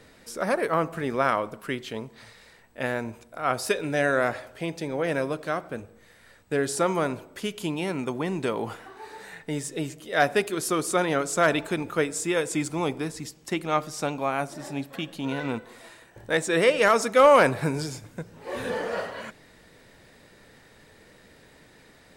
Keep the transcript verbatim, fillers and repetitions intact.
So I had it on pretty loud, the preaching, and I was sitting there uh, painting away, and I look up, and there's someone peeking in the window. He's, he's, I think it was so sunny outside, he couldn't quite see it, so he's going like this. He's taking off his sunglasses, and he's peeking in, and I said, "Hey, how's it going?"